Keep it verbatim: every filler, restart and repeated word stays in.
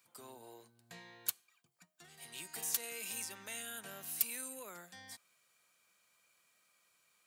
gold. And you could say he's a man of few words.